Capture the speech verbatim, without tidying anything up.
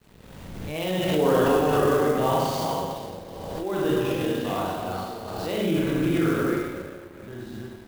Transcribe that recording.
and for an order of gospel, for the Gentiles, then you can hear